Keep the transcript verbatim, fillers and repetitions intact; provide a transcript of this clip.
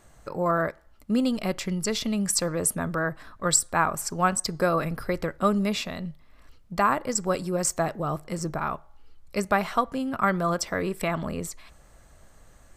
or meaning a transitioning service member or spouse wants to go and create their own mission. That is what U S Vet Wealth is about, is by helping our military families